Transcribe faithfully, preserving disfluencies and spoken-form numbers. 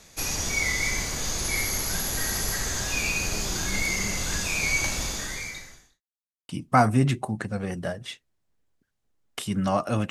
Que pavê de cuca, na verdade. Que no... Eu vou